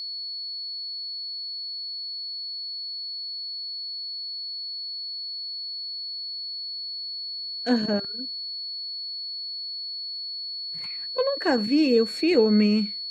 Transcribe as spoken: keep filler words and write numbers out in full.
Aham. Eu nunca vi o filme.